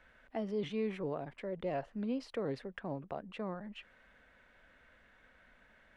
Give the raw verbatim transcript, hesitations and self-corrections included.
As is usual after a death, many stories were told about George.